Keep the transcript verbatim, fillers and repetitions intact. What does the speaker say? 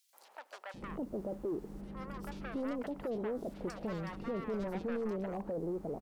ปกตินี่มันก็เฟรนลี่กับทุกคนอย่างทีมงานที่นี่มันก็เฟรนลี่กันแหละ